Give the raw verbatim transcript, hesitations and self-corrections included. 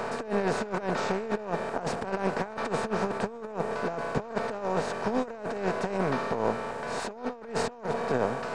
nel suo Vangelo ha spalancato sul futuro la porta oscura del tempo. Sono risorto.